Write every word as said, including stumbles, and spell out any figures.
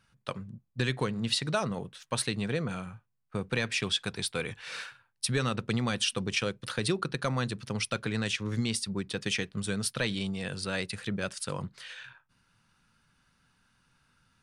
там далеко не всегда, но вот в последнее время приобщился к этой истории. Тебе надо понимать, чтобы человек подходил к этой команде, потому что так или иначе вы вместе будете отвечать там, за настроение, за этих ребят в целом.